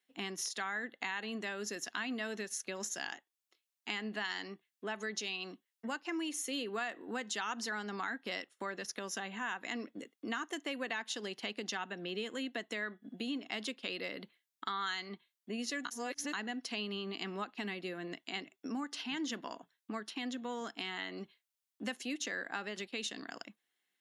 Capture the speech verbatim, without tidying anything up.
and start adding those as I know the skill set, and then leveraging what can we see, what what jobs are on the market for the skills I have. And not that they would actually take a job immediately, but they're being educated on these are the skills I'm obtaining and what can I do, and, and more tangible, more tangible and the future of education, really.